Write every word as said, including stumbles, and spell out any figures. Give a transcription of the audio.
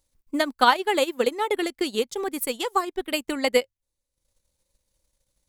நம் காய்களை வெளிநாடுகளுக்கு ஏற்றுமதி செய்ய வாய்ப்பு கிடைத்துள்ளது.